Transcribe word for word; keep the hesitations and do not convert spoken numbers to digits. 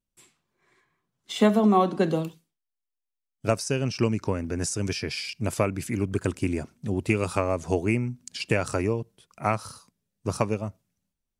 שבר מאוד גדול. רב סרן שלומי כהן, בן עשרים ושש, נפל בפעילות בקלקיליה. הוא הותיר אחריו הורים, שתי אחיות, אח וחברה.